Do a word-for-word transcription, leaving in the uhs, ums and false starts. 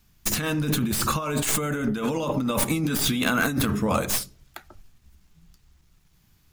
tended to discourage further development of industry and enterprise.